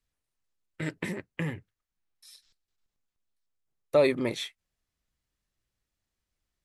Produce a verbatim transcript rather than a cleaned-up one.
طيب ماشي.